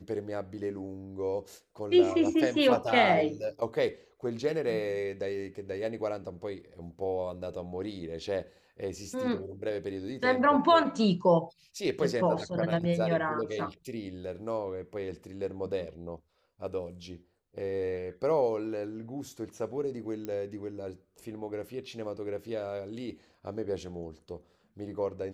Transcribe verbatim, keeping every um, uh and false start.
impermeabile lungo, con Sì, la, sì, la sì, femme sì, ok. fatale, ok? Quel genere dai- che dagli anni quaranta in poi è un po' andato a morire, cioè è esistito Mm. per un breve periodo di Sembra tempo e un po' poi... antico, Sì, e poi se si è andato a posso, nella mia canalizzare in quello che è ignoranza. il thriller, no? Che poi è il thriller moderno ad oggi. Eh, però il, il gusto, il sapore di, quel- di quella filmografia e cinematografia lì a me piace molto. Mi ricorda